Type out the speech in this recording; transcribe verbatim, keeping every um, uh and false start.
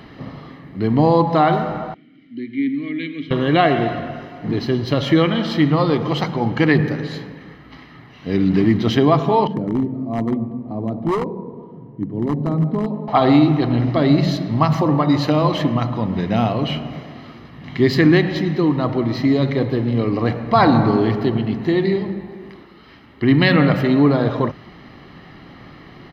De modo tal de que no hablemos en el aire de sensaciones, sino de cosas concretas. El delito se bajó, se abatió, y por lo tanto hay en el país más formalizados y más condenados, que es el éxito de una policía que ha tenido el respaldo de este ministerio, primero en la figura de Jorge